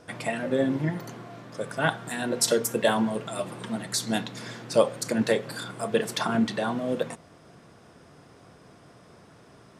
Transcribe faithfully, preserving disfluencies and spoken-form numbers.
Canada in here. Click that, and it starts the download of Linux Mint. So it's going to take a bit of time to download.